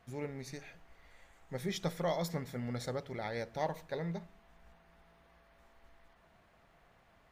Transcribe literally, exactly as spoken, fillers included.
زور المسيحي. مفيش تفرقة اصلا في المناسبات والاعياد، تعرف الكلام ده؟